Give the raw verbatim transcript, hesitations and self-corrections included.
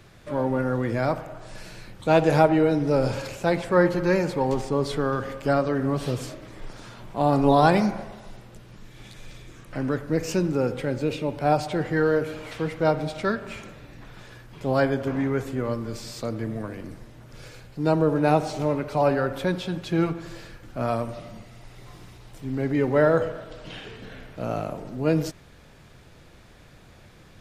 For a winner we have. Glad to have you in the sanctuary today, as well as those who are gathering with us online. I'm Rick Mixon, the transitional pastor here at First Baptist Church. Delighted to be with you on this Sunday morning. A number of announcements I want to call your attention to. Uh, you may be aware, uh, Wednesday